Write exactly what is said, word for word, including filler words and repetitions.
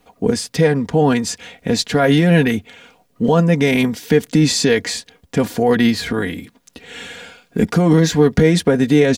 was ten points as Tri-Unity won the game fifty-six to forty-three. The Cougars were paced by the Diaz